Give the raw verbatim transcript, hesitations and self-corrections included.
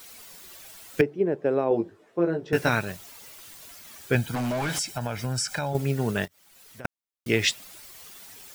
Pe tine te laud fără încetare. Pentru mulți am ajuns ca o minune, dar ești